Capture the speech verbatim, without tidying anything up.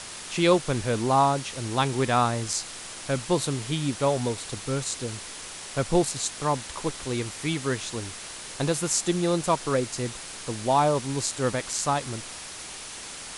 She opened her large and languid eyes. Her bosom heaved almost to bursting. Her pulses throbbed quickly and feverishly, and as the stimulant operated, the wild lustre of excitement